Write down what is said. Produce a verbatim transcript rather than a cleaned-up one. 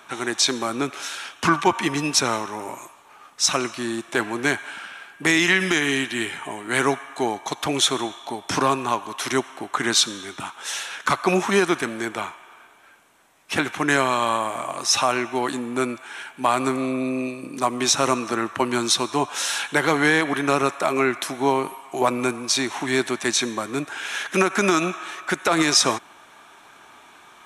그랬지만은 불법 이민자로 살기 때문에 매일매일이 외롭고 고통스럽고 불안하고 두렵고 그랬습니다. 가끔 후회도 됩니다. 캘리포니아 살고 있는 많은 남미 사람들을 보면서도 내가 왜 우리나라 땅을 두고 왔는지 후회도 되지만은, 그러나 그는 그 땅에서